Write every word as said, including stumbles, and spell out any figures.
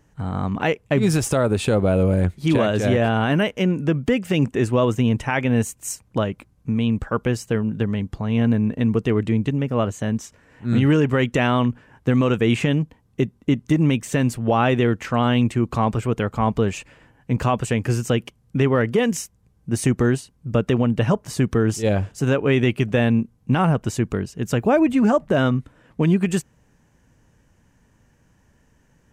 Um, I, I, he was the star of the show, by the way. He Jack, was, Jack. yeah. And I, and the big thing as well was the antagonists' like main purpose, their their main plan, and, and what they were doing didn't make a lot of sense. Mm. When you really break down their motivation, it, it didn't make sense why they were trying to accomplish what they're accomplish, accomplishing. Because it's like they were against the supers, but they wanted to help the supers, yeah. so that way they could then not help the supers. It's like, why would you help them when you could just